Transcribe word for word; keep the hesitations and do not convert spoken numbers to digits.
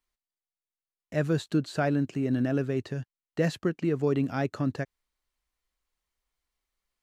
Eva stood silently in an elevator, desperately avoiding eye contact.